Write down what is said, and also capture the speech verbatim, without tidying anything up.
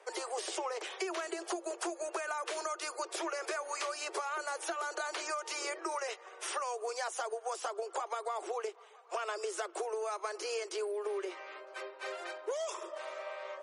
ndikusule iwe ndi nkhuku bwela kuno tikutsule mbewu yoyipa anatsala ndani yoti idule flow kunyasa kuposa kunkhwapa kwa hule mwana mizagulu apa ndiye ndiulule.